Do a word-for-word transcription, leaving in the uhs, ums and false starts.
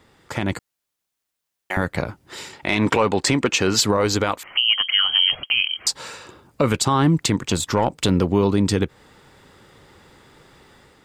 volcanic America, and global temperatures rose about over time. Temperatures dropped and the world entered a